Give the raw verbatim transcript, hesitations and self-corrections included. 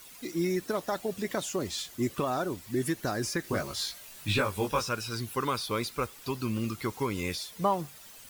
e tratar complicações. E, claro, evitar as sequelas. Já vou passar essas informações para todo mundo que eu conheço. Bom,